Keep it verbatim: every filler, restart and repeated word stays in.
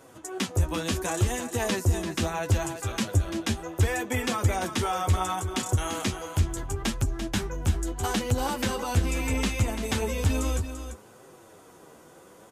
Te pones caliente sin playa. Baby, no hagas drama. uh. I love your body and the way you do it.